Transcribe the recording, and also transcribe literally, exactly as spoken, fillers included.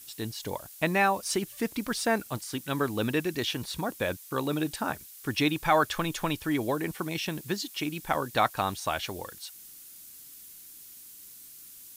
in-store. And now, save fifty percent on Sleep Number limited edition smart bed for a limited time. For J D Power twenty twenty-three award information, visit j d power dot com slash awards.